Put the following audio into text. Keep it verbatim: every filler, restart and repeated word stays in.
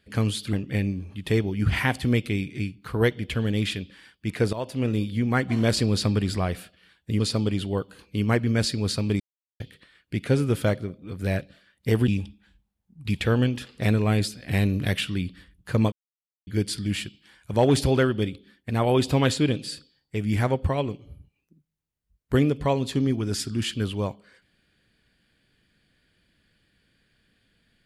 comes through and, and you table, you have to make a, a correct determination, because ultimately you might be messing with somebody's life and you with somebody's work. You might be messing with somebody's check. Because of the fact of, of that, every determined, analyzed, and actually come up with a good solution. I've always told everybody, and I've always told my students, if you have a problem, bring the problem to me with a solution as well.